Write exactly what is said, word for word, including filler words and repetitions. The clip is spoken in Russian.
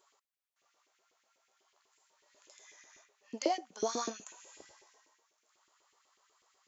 dead blonde